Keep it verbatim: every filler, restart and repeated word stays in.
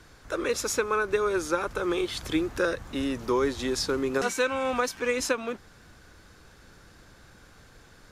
Também essa semana deu exatamente trinta e dois dias, se eu não me engano. Tá sendo uma experiência muito